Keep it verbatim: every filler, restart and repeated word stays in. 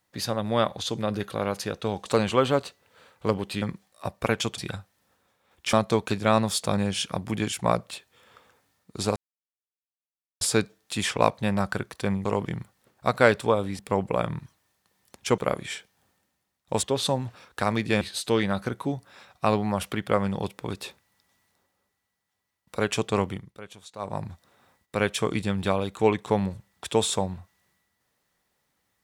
písaná moja osobná deklarácia toho, staneš ležať, lebo ti a prečo to ja. Čo na to, keď ráno vstaneš a budeš mať zase ti šlapne na krk, ten robím. Aká je tvoja víz problém? Čo pravíš? O sto som, kam ide, stojí na krku, alebo máš pripravenú odpoveď. Prečo to robím? Prečo vstávam? Prečo idem ďalej? Kvôli komu? Kto som?